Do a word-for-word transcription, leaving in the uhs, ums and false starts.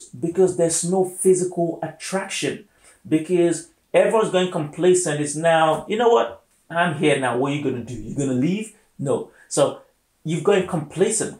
Because there's no physical attraction. Because everyone's going complacent. It's now, you know what? I'm here now. What are you going to do? You're going to leave? No. So you've gone complacent.